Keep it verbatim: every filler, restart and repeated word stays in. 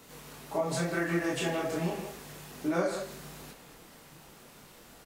concentrated H N O three plus